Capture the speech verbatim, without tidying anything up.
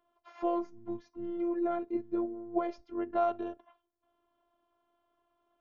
Fourth Book's Newland is the worst regarded.